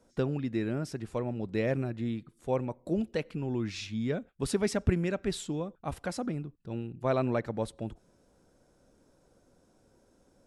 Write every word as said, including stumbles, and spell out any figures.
gestão, liderança de forma moderna, de forma com tecnologia, você vai ser a primeira pessoa a ficar sabendo. Então, vai lá no like a boss ponto com.